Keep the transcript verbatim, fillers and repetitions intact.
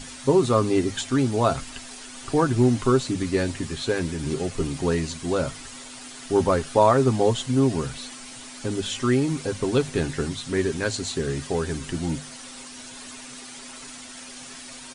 those on the extreme left, toward whom Percy began to descend in the open glazed lift, were by far the most numerous, and the stream at the lift entrance made it necessary for him to move